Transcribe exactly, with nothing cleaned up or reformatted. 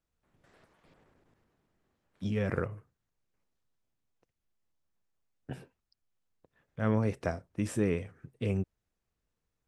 Hierro. Veamos esta. Dice, en